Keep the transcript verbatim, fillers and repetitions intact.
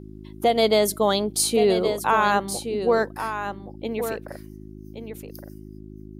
then it is going to, it is going um, to work um, in your work favor. In your favor.